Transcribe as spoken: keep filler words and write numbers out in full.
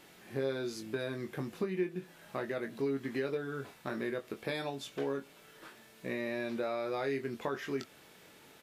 has been completed. I got it glued together. I made up the panels for it, and uh, I even partially